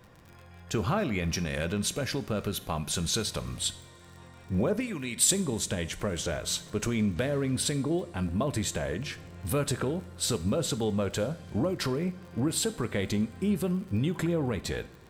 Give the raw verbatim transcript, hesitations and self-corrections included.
to highly engineered and special-purpose pumps and systems. Whether you need single-stage process between bearing single and multi-stage, vertical, submersible motor, rotary, reciprocating, even nuclear-rated,